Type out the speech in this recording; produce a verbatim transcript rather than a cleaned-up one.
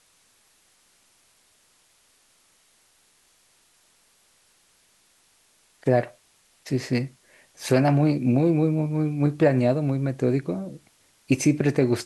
Claro, sí, sí. Suena muy, muy, muy, muy, muy, muy planeado, muy metódico. Y siempre te gustó.